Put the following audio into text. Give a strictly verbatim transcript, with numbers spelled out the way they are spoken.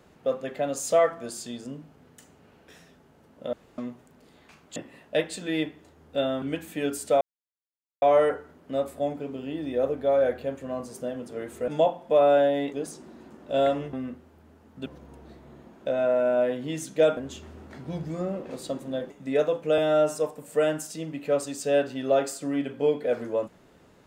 but they kind of suck this season. Um, actually, uh, midfield star, not Franck Ribéry, the other guy, I can't pronounce his name, it's very French. Mobbed by this. Um, the, uh, he's got or something like the other players of the France team because he said he likes to read a book, everyone.